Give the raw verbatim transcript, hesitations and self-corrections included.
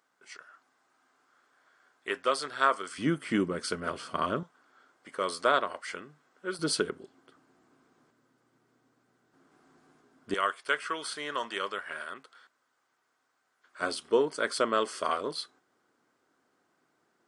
It doesn't have a ViewCube X M L file because that option is disabled. The architectural scene, on the other hand, has both X M L files